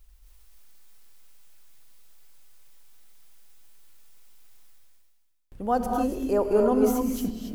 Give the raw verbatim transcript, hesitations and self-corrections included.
De modo que eu, eu não me senti